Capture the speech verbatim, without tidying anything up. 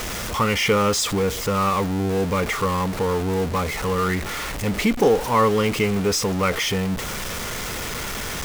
punish us with uh, a rule by Trump or a rule by Hillary. And people are linking this election